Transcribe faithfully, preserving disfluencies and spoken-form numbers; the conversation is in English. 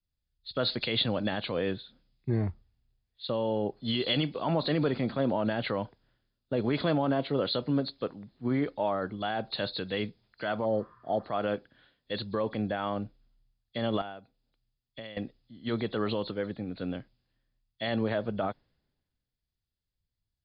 specification of what natural is. Yeah. So you any almost anybody can claim all natural. Like we claim all natural, our supplements, but we are lab tested. They grab our all product, it's broken down in a lab, and you'll get the results of everything that's in there. And we have a doc.